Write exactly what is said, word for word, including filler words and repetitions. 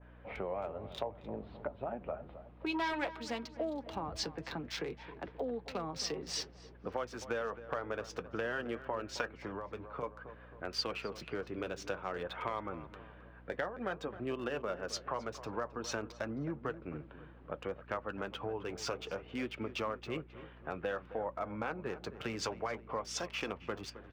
Shore Island sulking in the sidelines. We now represent all parts of the country and all classes. The voices there of Prime Minister Blair, new Foreign Secretary Robin Cook, and Social Security Minister Harriet Harman. The government of New Labour has promised to represent a new Britain, but with government holding such a huge majority and therefore a mandate to please a wide cross-section of British